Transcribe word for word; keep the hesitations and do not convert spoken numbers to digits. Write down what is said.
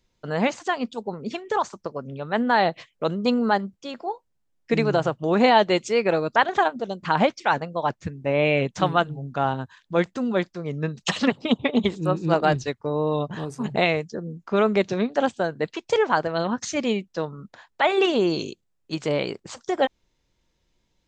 저는 헬스장이 조금 힘들었었거든요. 맨날 런닝만 뛰고, 그리고 나서 음, 뭐 해야 되지? 그러고 다른 사람들은 다 할 줄 아는 것 같은데, 저만 음, 뭔가 멀뚱멀뚱 있는 듯한 느낌이 음, 음, 음, 있었어가지고, 맞아. 예, 좀 그런 게 좀 힘들었었는데, 피티를 받으면 확실히 좀 빨리 이제 습득을